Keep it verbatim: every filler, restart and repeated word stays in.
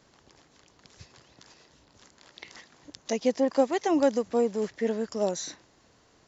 Так я только в этом году пойду в первый класс.